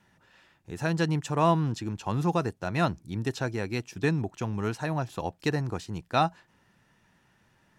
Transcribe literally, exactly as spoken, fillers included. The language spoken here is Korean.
사연자님처럼 지금 전소가 됐다면 임대차 계약의 주된 목적물을 사용할 수 없게 된 것이니까